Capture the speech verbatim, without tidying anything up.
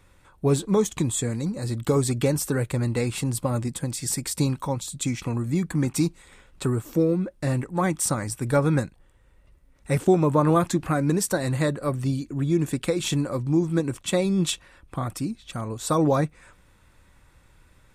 was most concerning, as it goes against the recommendations by the twenty sixteen Constitutional Review Committee to reform and right-size the government. A former Vanuatu Prime Minister and head of the Reunification of Movement of Change Party, Charlo Salwai,